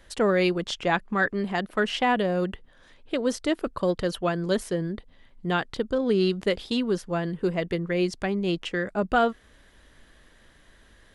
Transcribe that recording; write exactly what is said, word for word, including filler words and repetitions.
story which Jack Martin had foreshadowed. It was difficult, as one listened, not to believe that he was one who had been raised by nature above